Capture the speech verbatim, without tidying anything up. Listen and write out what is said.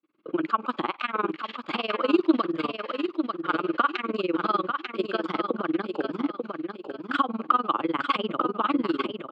mình không có thể ăn, không có thể theo ý của mình được, theo ý của mình, hoặc là mình có ăn nhiều hơn, có ăn thì cơ thể của mình nó cũng, của mình nó cũng không có gọi là thay đổi quá nhiều, thay đổi